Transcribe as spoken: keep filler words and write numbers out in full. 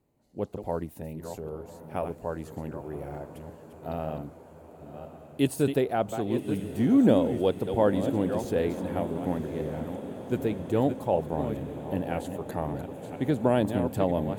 what the party thinks or how the party's going to react. Um, it's that they absolutely do know what the party's going to say and how they're going to react. That they don't call Brian and ask for comment. Because Brian's going to tell them